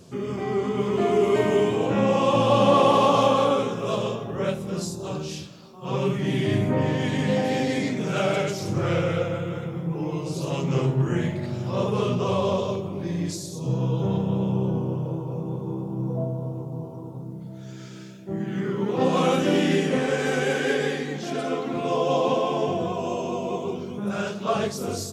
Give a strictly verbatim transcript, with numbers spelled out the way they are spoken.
The